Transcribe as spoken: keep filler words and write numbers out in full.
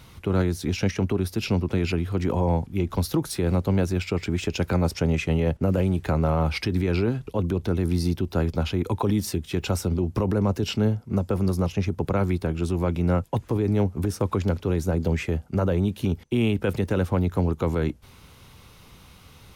która jest, jest częścią turystyczną tutaj, jeżeli chodzi o jej konstrukcję. Natomiast jeszcze oczywiście czeka nas przeniesienie nadajnika na szczyt wieży. Odbiór telewizji tutaj w naszej okolicy, gdzie czasem był problematyczny, na pewno znacznie się poprawi, także z uwagi na odpowiednią wysokość, na której znajdą się nadajniki i pewnie telefonii komórkowej.